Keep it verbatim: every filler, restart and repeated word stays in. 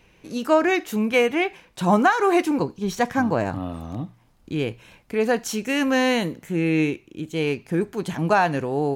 이거를 중계를 전화로 해준 거기 시작한 거예요. 아. 예. 그래서 지금은 그 이제 교육부 장관으로